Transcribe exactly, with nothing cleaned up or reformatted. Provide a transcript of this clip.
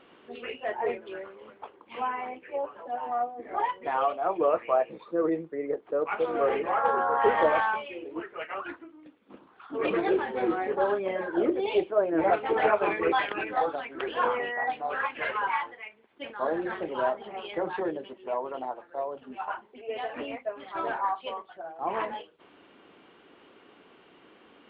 Why I feel so all alone. Now, now look, why I'm still waiting for you to get soaked and worried. Filling in, you just filling in a couple all you think about, don't sure into the cell, we're going to have a solid defense. Alright.